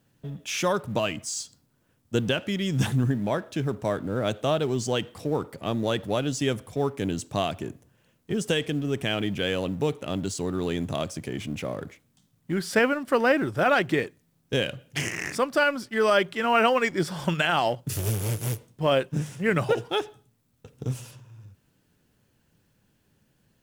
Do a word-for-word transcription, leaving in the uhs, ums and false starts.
shark bites. The deputy then remarked to her partner, I thought it was like cork. I'm like, why does he have cork in his pocket? He was taken to the county jail and booked on disorderly intoxication charge. You were saving him for later. That I get. Yeah. Sometimes you're like, you know, I don't want to eat this all now. But, you know.